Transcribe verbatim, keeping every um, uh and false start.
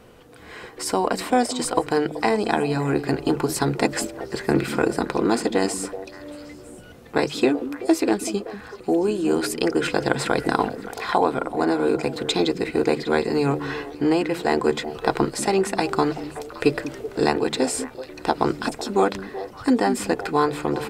So at first just open any area where you can input some text. It can be, for example, messages. Right here, as you can see, we use English letters right now. However, whenever you'd like to change it, if you'd like to write in your native language, tap on settings icon, pick languages, tap on add keyboard, and then select one from the